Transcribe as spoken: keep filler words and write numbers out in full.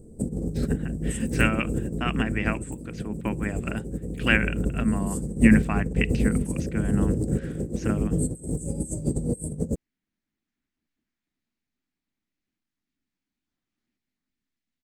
So that might be helpful because we'll probably have a clearer, a more unified picture of what's going on. So